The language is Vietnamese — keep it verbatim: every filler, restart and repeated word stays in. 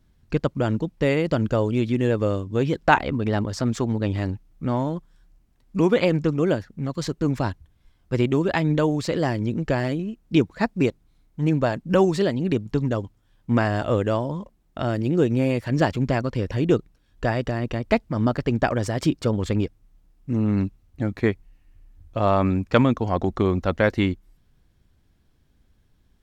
cái tập đoàn quốc tế toàn cầu như Unilever với hiện tại mình làm ở Samsung, một ngành hàng nó đối với em tương đối là nó có sự tương phản. Vậy thì đối với anh đâu sẽ là những cái điểm khác biệt, nhưng mà đâu sẽ là những cái điểm tương đồng mà ở đó uh, những người nghe, khán giả chúng ta có thể thấy được cái cái cái cách mà marketing tạo ra giá trị cho một doanh nghiệp. Mm, ok. Um, cảm ơn câu hỏi của Cường. Thật ra thì